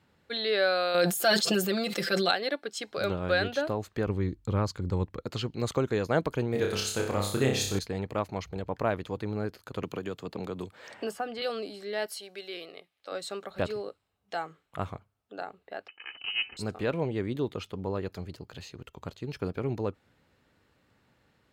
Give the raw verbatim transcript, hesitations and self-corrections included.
были достаточно знаменитые хедлайнеры по типу М-бенда. Да, я читал в первый раз, когда вот... Это же, насколько я знаю, по крайней мере, это шестой про студенчество, если я не прав, можешь меня поправить. Вот именно этот, который пройдет в этом году. На самом деле он является юбилейный. То есть он проходил... Пятый. Да. Ага. Да, пятый. На первом я видел то, что была... Я там видел красивую такую картиночку. На первом была...